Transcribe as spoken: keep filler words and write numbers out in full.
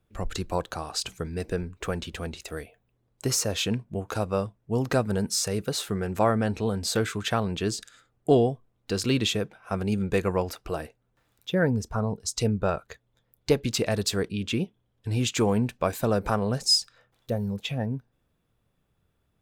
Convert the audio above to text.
Property podcast from MIPIM twenty twenty-three. This session will cover, will governance save us from environmental and social challenges, or does leadership have an even bigger role to play? Chairing this panel is Tim Burke, Deputy Editor at E G, and he's joined by fellow panellists Daniel Chang,